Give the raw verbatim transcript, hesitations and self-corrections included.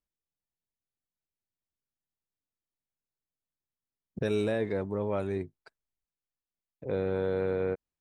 ثلاجة، برافو عليك.